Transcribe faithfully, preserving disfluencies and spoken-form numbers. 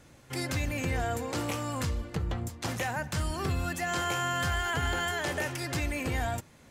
कि भी नहीं आऊं जा तू जा